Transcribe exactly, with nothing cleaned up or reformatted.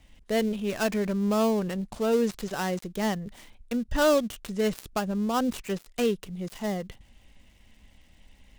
Then he uttered a moan and closed his eyes again, impelled to this by the monstrous ache in his head.